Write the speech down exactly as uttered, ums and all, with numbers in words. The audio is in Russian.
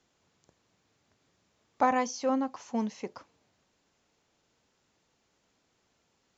поросенок фунтик